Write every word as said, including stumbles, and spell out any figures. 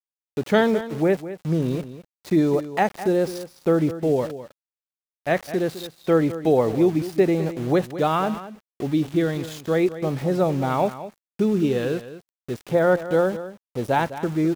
So turn with me to Exodus thirty-four. Exodus thirty-four. We'll be sitting with God. We'll be hearing straight from His own mouth who He is, His character, His attributes,